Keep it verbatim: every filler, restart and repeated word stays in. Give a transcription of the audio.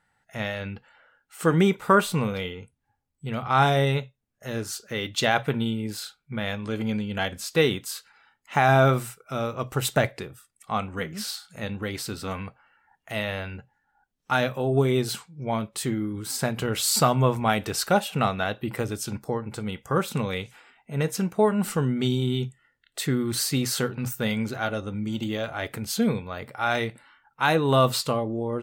And for me personally, you know, I, as a Japanese man living in the United States, have a, a perspective on race and racism. And I always want to center some of my discussion on that because it's important to me personally. And it's important for me to see certain things out of the media I consume. Like, I I love Star Wars.